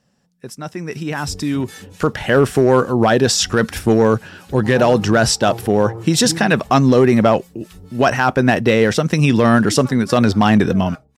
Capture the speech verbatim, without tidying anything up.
It's nothing that he has to prepare for or write a script for or get all dressed up for. He's just kind of unloading about what happened that day or something he learned or something that's on his mind at the moment.